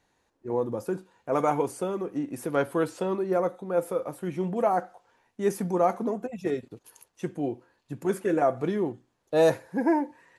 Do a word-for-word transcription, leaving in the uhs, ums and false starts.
eu ando bastante, ela vai roçando e, e você vai forçando e ela começa a surgir um buraco. E esse buraco não tem jeito. Tipo, depois que ele abriu, é,